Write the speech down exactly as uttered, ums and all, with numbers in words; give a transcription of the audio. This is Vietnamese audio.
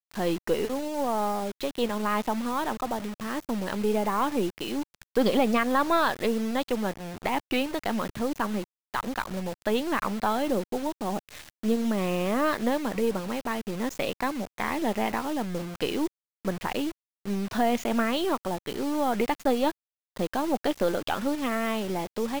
thì kiểu uh, check-in online xong hết, ông có boarding pass xong rồi ông đi ra đó thì kiểu tôi nghĩ là nhanh lắm á. Đi nói chung là đáp chuyến tất cả mọi thứ xong thì tổng cộng là một tiếng là ông tới được Phú Quốc rồi. Nhưng mà nếu mà đi bằng máy bay thì nó sẽ có một cái là ra đó là mình kiểu mình phải um, thuê xe máy hoặc là kiểu đi taxi á. Thì có một cái sự lựa chọn thứ hai là tôi thấy